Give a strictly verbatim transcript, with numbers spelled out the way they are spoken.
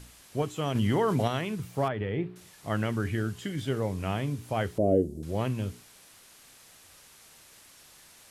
What's on your mind Friday? Our number here, two zero nine, five five one